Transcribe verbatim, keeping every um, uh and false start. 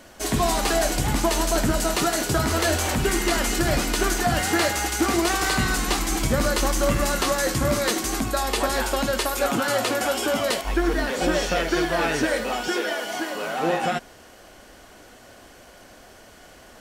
Do that shit.